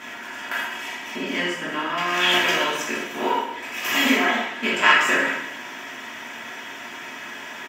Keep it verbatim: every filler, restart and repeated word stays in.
He is the naughty little scoop. Whoa. Anyway, he attacks her.